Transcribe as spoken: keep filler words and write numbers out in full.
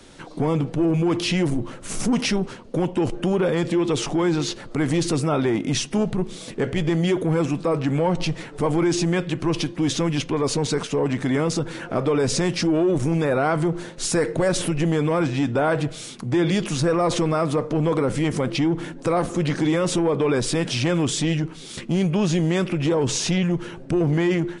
quando por motivo fútil, com tortura, entre outras coisas previstas na lei, estupro, epidemia com resultado de morte, favorecimento de prostituição e de exploração sexual de criança, adolescente ou vulnerável, sequestro de menores de idade, delitos relacionados à pornografia infantil, tráfico de criança ou adolescente, genocídio, induzimento de auxílio por meio